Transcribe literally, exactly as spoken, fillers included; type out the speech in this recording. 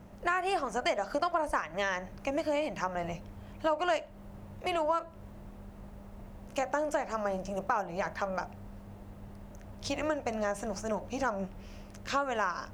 หน้าที่ของสเตทอะคือต้องประสานงานแกไม่เคยให้เห็นทำอะไรเลยเราก็เลยไม่รู้ว่าแกตั้งใจทำมาจริงๆหรือเปล่าหรืออยากทำแบบคิดว่ามันเป็นงานสนุกๆที่ทำข้าวเวลา